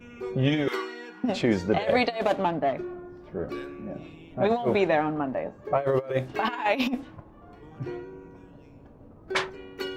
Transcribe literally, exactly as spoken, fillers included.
You choose the day. Every day but Monday. True. Yeah. We won't cool. be there on Mondays. Bye, everybody. Bye.